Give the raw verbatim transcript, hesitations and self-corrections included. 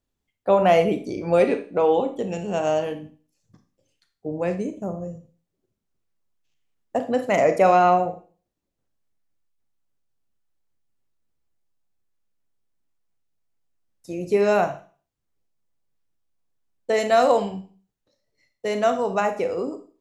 Câu này thì chị mới được đố cho nên là cũng mới biết thôi. Đất nước này ở châu Âu. Chịu chưa? Tên nó gồm tên nó gồm ba chữ.